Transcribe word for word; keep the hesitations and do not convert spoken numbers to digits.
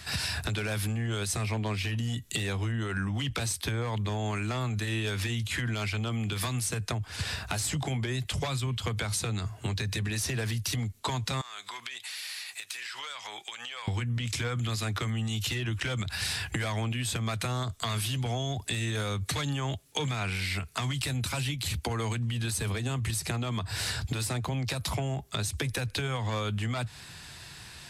de l'avenue Saint-Jean-d'Angély et rue Louis Pasteur. Dans l'un des véhicules, un jeune homme de vingt-sept ans a succombé. Trois autres personnes ont été blessées. La victime, Quentin Gobet, était joueur au Niort Rugby Club. Dans un communiqué, le club lui a rendu ce matin un vibrant et euh, poignant hommage. Un week-end tragique pour le rugby de Sévrien, puisqu'un homme de cinquante-quatre ans, spectateur euh, du match